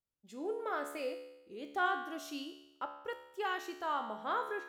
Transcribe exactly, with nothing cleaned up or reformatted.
जून् मासे एतादृशी अप्रत्याशिता महावृष्टिः